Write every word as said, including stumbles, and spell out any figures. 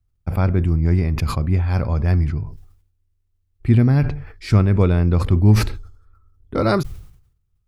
سفر به دنیای انتخابی هر آدمی رو. پیرمرد شانه بالا انداخت و گفت دارم